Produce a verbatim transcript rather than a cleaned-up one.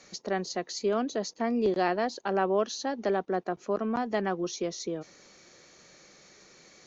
Les transaccions estan lligades a la borsa de la plataforma de negociació.